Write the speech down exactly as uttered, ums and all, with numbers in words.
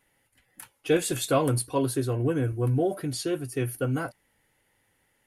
Joseph Stalin's policies on women were more conservative than that.